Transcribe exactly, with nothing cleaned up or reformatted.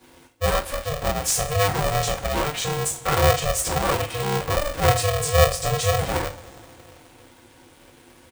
Not forgiven the severe allergic reactions, allergies to lidocaine, or the proteins used in Juniper.